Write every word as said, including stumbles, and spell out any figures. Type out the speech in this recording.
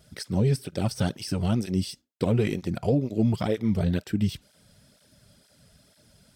nichts Neues. Du darfst halt nicht so wahnsinnig dolle in den Augen rumreiben, weil natürlich